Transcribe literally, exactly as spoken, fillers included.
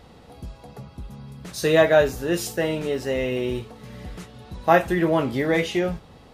So yeah guys, this thing is a five three to one gear ratio.